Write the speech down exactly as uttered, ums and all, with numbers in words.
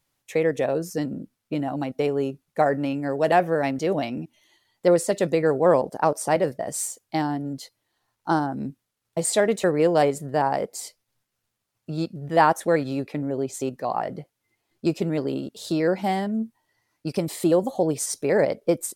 Trader Joe's and, you know, my daily gardening or whatever I'm doing. There was such a bigger world outside of this. And um, I started to realize that y- that's where you can really see God. You can really hear him. You can feel the Holy Spirit. It's